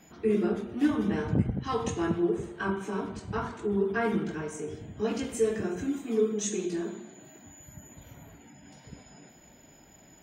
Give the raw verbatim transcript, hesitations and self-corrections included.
Über Nürnberg, Hauptbahnhof, Abfahrt acht Uhr einunddreißig. Heute circa fünf Minuten später